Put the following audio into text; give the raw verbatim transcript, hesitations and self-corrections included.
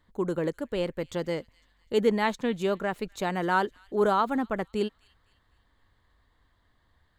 குடுகளுக்கு பெயர் பெற்றது. இது நேஷனல் ஜியோகிராஃபிக் சேனலால் ஒரு ஆவணப்படத்தில்